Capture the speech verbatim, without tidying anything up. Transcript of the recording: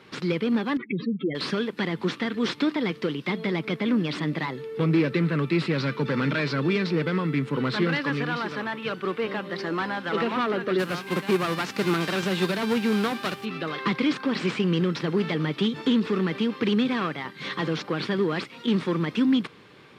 Llevem abans que surti el sol per acostar-vos tota l'actualitat de la Catalunya central. Bon dia, temps de notícies a COPE Manresa. Avui ens llevem amb informacions... Manresa serà l'escenari el proper cap de setmana de la... El que fa l'actualitat esportiva, el bàsquet Manresa jugarà avui un nou partit de la... A tres quarts i cinc minuts de vuit del matí, informatiu primera hora. A dos quarts de dues, informatiu mig...